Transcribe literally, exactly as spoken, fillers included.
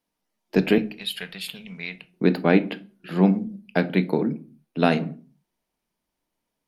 The drink is traditionally made with white rum agricole, lime.